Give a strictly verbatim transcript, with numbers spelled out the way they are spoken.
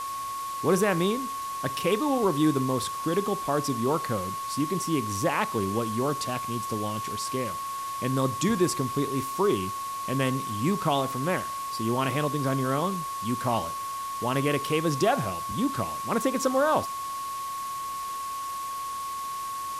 What does that mean? Akeva will review the most critical parts of your code so you can see exactly what your tech needs to launch or scale. And they'll do this completely free, and then you call it from there. So you want to handle things on your own? You call it. Want to get Akeva's dev help? You call it. Want to take it somewhere else?